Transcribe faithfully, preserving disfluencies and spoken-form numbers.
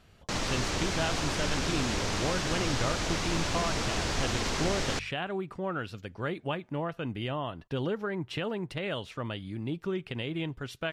Since two thousand seventeen, the award-winning Dark Poutine podcast has explored the shadowy corners of the Great White North and beyond, delivering chilling tales from a uniquely Canadian perspective.